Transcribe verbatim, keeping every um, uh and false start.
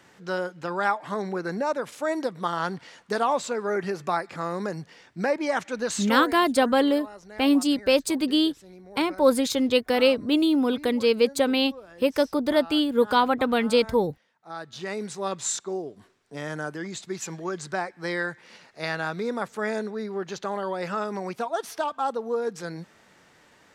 the, the route home with another friend of mine that also rode his bike home, and maybe after this story, Naga जबल पंहिंजी पेचीदगी ऐं position जे करे ॿिन्ही मुल्कनि जे विच में हिक कुदरती रुकावट बणिजे थो। Uh, James Love's school, and uh, there used to be some woods back there, and uh, me and my friend, we were just on our way home, and we thought, let's stop by the woods and